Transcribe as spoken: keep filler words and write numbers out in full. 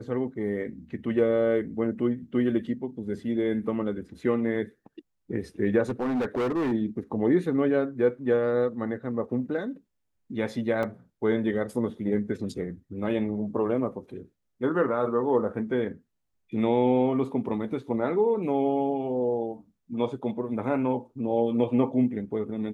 es algo que, que tú ya, bueno, tú, tú y el equipo pues deciden, toman las decisiones, este, ya se ponen de acuerdo y pues como dices, ¿no? Ya, ya, ya manejan bajo un plan y así ya pueden llegar con los clientes sin que no haya ningún problema, porque es verdad, luego la gente, si no los comprometes con algo, no, no se compro- ajá, no, no, no, no cumplen, pues realmente.